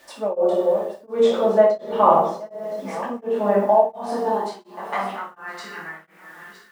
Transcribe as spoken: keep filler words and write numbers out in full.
throat, which Cosette passed, excluded for him all possibility of any other itinerary.